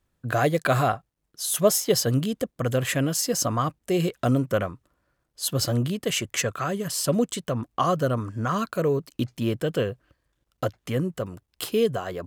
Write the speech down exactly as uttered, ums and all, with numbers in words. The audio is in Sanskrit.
गायकः स्वस्य सङ्गीतप्रदर्शनस्य समाप्तेः अनन्तरं स्वसङ्गीतशिक्षकाय समुचितं आदरं नाकरोत् इत्येतत् अत्यन्तं खेदाय।